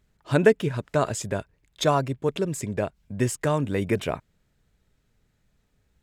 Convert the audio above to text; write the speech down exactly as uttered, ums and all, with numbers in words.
ꯍꯟꯗꯛꯀꯤ ꯍꯞꯇꯥ ꯑꯁꯤꯗ ꯆꯥꯒꯤ ꯄꯣꯠꯂꯝꯁꯤꯡꯗ ꯗꯤꯁꯀꯥꯎꯟꯠ ꯂꯩꯒꯗ꯭ꯔꯥ?